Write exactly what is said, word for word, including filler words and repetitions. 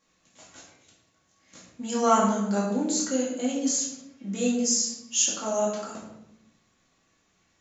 милана гогунская энис бенис шоколадка